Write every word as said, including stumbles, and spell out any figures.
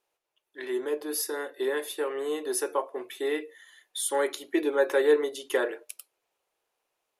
Les médecins et infirmiers de sapeurs-pompiers sont équipés de matériel médical.